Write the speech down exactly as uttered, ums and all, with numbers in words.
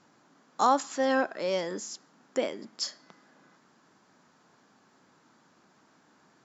Offer is built.